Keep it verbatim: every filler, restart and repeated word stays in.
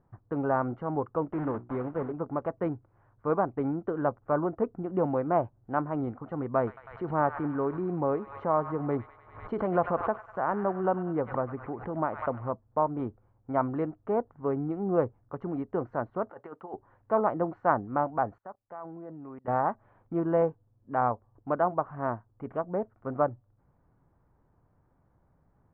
từng làm cho một công ty nổi tiếng về lĩnh vực marketing. Với bản tính tự lập và luôn thích những điều mới mẻ, năm hai nghìn không trăm mười bảy, chị Hòa tìm lối đi mới cho riêng mình. Chị thành lập hợp tác xã nông lâm nghiệp và dịch vụ thương mại tổng hợp Po Mì nhằm liên kết với những người có chung ý tưởng sản xuất và tiêu thụ các loại nông sản mang bản sắc cao nguyên núi đá như lê, đào, mật ong Bạc Hà, thịt gác bếp, vân vân.